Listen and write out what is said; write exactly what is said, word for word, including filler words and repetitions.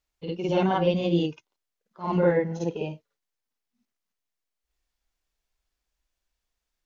el que se llama Benedict Cumber, no sé qué.